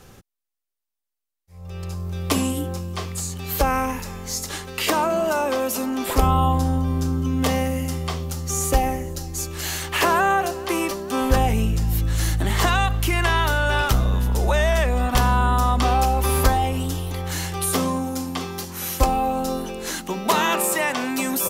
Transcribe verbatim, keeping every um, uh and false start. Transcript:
Beats fast, colors and promises. How to be brave, and how can I love when I'm afraid to fall? But what's in you?